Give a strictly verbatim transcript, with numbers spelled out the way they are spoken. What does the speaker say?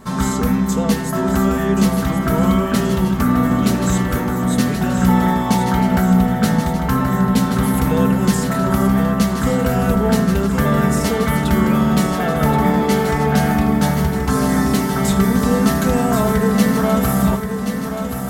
Sometimes the fate of the world slows me down. The flood has come, but I won't let myself drown. To the garden I